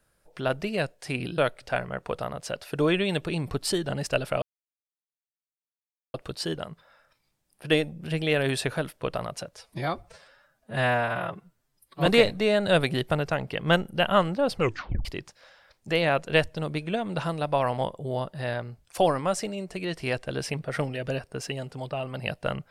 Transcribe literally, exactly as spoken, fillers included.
koppla det till söktermer på ett annat sätt. För då är du inne på inputsidan istället för outputsidan. För det reglerar ju sig själv på ett annat sätt. Ja. Eh, men okay. det, det är en övergripande tanke. Men det andra som är viktigt, det är att rätten att bli glömd handlar bara om att, att eh, forma sin integritet eller sin personliga berättelse gentemot allmänheten